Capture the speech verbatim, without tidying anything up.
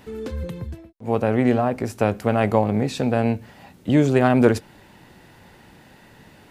What I really like is that when I go on a mission, then usually I'm the